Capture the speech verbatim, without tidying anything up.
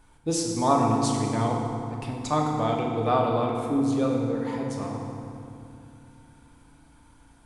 This is modern history now. I can talk about it without a lot of fools yelling their heads off.